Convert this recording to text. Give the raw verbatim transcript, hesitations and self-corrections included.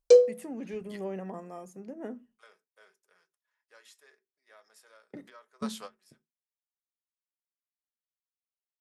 Bütün vücudunla oynaman lazım, değil mi? Evet, evet, evet. Ya, işte, ya, mesela bir arkadaş var bizim